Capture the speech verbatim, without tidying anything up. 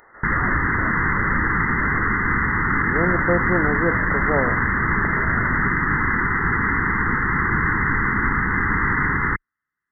Я не пойду наверх, сказала.